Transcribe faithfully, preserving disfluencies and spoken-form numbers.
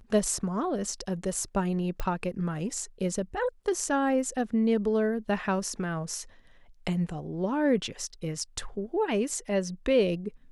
The smallest of the spiny pocket mice is about the size of Nibbler the house mouse, and the largest is twice as big